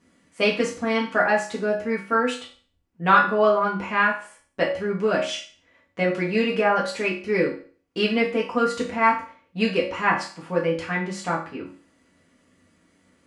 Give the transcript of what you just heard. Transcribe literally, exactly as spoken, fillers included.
Safest plan for us to go through first? Not go along paths, but through bush. Then for you to gallop straight through. Even if they close to path, you get past before they time to stop you.